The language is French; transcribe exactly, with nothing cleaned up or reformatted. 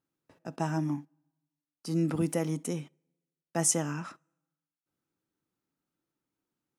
apparemment, d'une brutalité pas si rare.